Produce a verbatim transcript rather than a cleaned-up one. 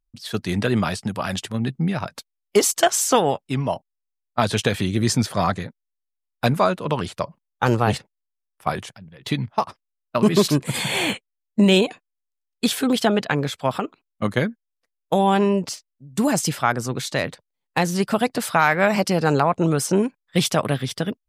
für den, der die meisten Übereinstimmungen mit mir hat. Ist das so? Immer. Also Steffi, Gewissensfrage. Anwalt oder Richter? Anwalt. Richter. Falsch, Anwältin. Ha, erwischt. Nee, ich fühle mich damit angesprochen. Okay. Und du hast die Frage so gestellt. Also die korrekte Frage hätte ja dann lauten müssen, Richter oder Richterin?